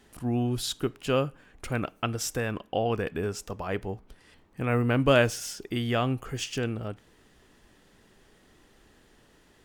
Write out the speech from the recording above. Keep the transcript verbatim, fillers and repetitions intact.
through scripture, trying to understand all that is the Bible. And I remember as a young Christian, uh,